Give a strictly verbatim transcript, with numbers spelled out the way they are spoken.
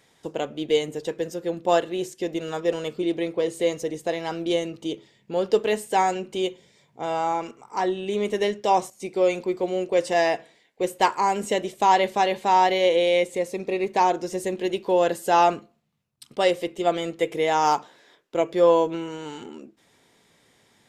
sopravvivenza, cioè penso che un po' il rischio di non avere un equilibrio in quel senso, di stare in ambienti molto pressanti, eh, al limite del tossico, in cui comunque c'è questa ansia di fare, fare, fare e si è sempre in ritardo, si è sempre di corsa, poi effettivamente crea proprio, mm,